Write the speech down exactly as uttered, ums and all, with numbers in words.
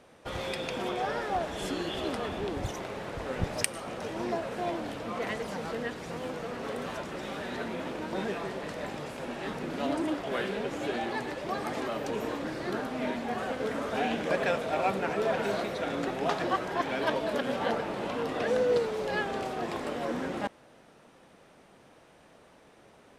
قربنا عليها